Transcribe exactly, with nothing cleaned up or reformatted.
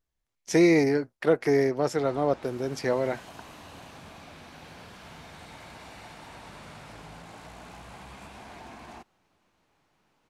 Sí, yo creo que va a ser la nueva tendencia ahora.